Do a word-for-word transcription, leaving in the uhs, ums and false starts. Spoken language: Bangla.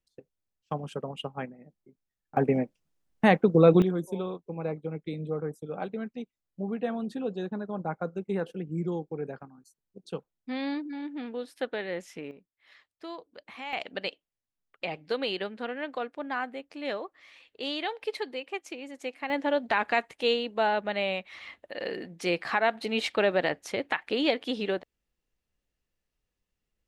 সমস্যা টমস্যা হয় নাই আর কি আলটিমেটলি। হ্যাঁ, একটু গোলাগুলি হয়েছিল, তোমার একজন একটু ইনজয়ার্ড হয়েছিল। আলটিমেটলি মুভিটা এমন ছিল যে এখানে তোমার ডাকাতদেরকে আসলে হিরো করে দেখানো হয়েছে, বুঝছো? হুম হুম হুম, বুঝতে পেরেছি। তো হ্যাঁ, মানে একদম এইরম ধরনের গল্প না দেখলেও এইরম কিছু দেখেছি যে যেখানে ধরো ডাকাতকেই বা মানে আহ, যে খারাপ জিনিস করে বেড়াচ্ছে তাকেই আর কি হিরো